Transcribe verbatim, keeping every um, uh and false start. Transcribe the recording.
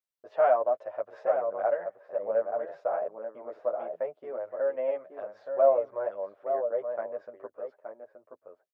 The child ought to have a say in the matter, and whatever we decide, you must let me thank you in her name as well as my own for your great kindness in proposing.